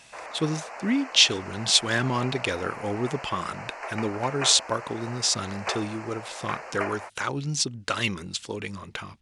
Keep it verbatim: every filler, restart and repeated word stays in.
So the three children swam on together over the pond, and the waters sparkled in the sun until you would have thought there were thousands of diamonds floating on top.